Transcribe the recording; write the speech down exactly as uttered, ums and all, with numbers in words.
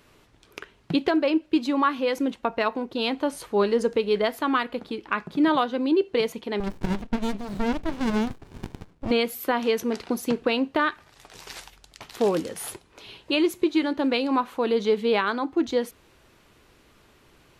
E também pedi uma resma de papel com quinhentas folhas. Eu peguei dessa marca aqui, aqui na loja Mini Preço, aqui na minha casa. Peguei dezoito reais nessa resma com cinquenta folhas. E eles pediram também uma folha de E V A, não podia